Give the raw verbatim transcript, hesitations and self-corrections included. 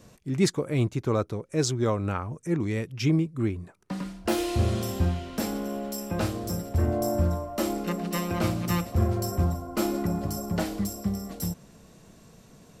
Il disco è intitolato As We Are Now e lui è Jimmy Green.